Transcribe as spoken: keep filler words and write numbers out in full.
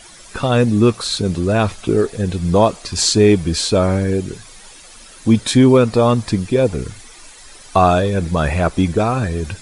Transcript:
kind looks and laughter, and naught to say beside. We two went on together, I and my happy guide.